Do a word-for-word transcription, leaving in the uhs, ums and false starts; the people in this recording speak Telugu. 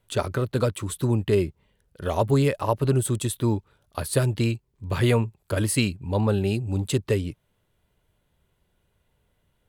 జాగ్రత్తగా చూస్తూ ఉంటే, రాబోయే ఆపదను సూచిస్తూ అశాంతి, భయం కలిసి మమ్మల్ని ముంచెత్తాయి.